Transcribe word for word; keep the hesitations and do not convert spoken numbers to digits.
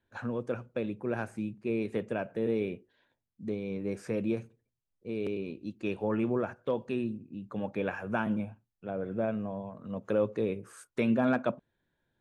otras películas así que se trate de, de, de series eh, y que Hollywood las toque y, y como que las dañe. La verdad, no, no creo que tengan la capacidad